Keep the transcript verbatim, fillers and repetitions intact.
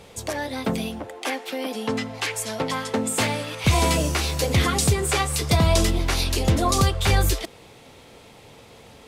But I think they're pretty, so I say, hey, been high since yesterday. You know it kills the